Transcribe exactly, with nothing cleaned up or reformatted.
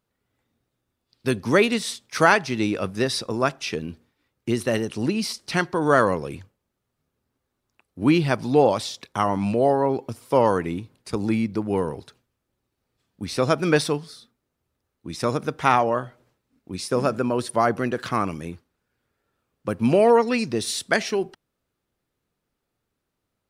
The greatest tragedy of this election is that, at least temporarily, we have lost our moral authority to lead the world. We still have the missiles, we still have the power, we still have the most vibrant economy, but morally, this special